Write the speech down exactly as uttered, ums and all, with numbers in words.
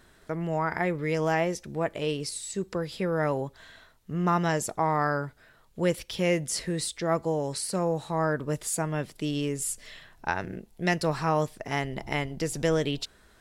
the more I realized what a superhero mamas are with kids who struggle so hard with some of these um, mental health and, and disability.